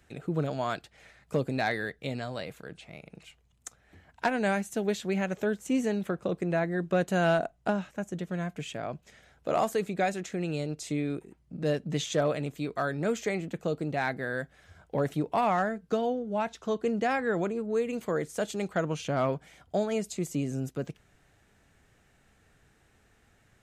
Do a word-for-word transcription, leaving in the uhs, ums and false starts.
Who wouldn't want Cloak and Dagger in L A for a change? I don't know. I still wish we had a third season for Cloak and Dagger, but uh, uh, that's a different after show. But also, if you guys are tuning in to the, the show, and if you are no stranger to Cloak and Dagger, or if you are, go watch Cloak and Dagger. What are you waiting for? It's such an incredible show. Only has two seasons, but the